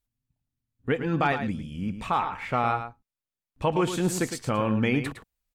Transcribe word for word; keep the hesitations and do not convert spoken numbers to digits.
Written by Li Pa Sha. Published in Sixth Tone, May